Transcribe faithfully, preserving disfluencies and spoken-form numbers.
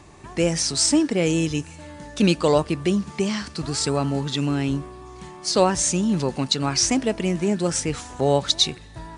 Peço sempre a Ele que me coloque bem perto do seu amor de mãe. Só assim vou continuar sempre aprendendo a ser forte,